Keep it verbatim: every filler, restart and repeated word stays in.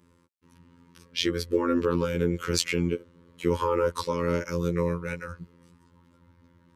She was born in Berlin and christened Johanna Clara Eleanor Renner.